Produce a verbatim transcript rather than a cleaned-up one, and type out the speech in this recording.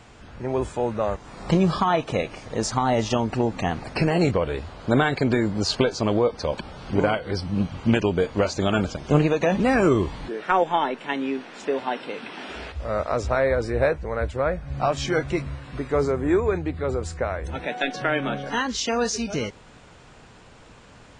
He will fall down. Can you high kick as high as Jean-Claude can? Can anybody? The man can do the splits on a worktop without his middle bit resting on anything. You want to give it a go? No! How high can you still high kick? Uh, as high as your head when I try. I'll sure kick because of you and because of Sky. Okay, thanks very much. And show us he did.